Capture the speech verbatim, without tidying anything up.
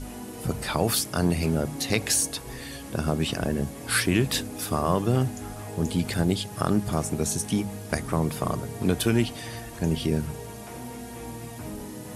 Verkaufsanhänger Text. Da habe ich eine Schildfarbe und die kann ich anpassen. Das ist die Background-Farbe. Und natürlich kann ich hier